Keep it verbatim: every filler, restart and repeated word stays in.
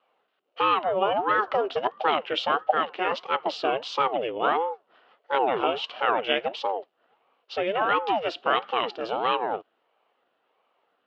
Hey everyone, welcome to the Play It Yourself Podcast, episode seventy-one. I'm your host, Harold Jacobson. So you know, I do this podcast as a laborer.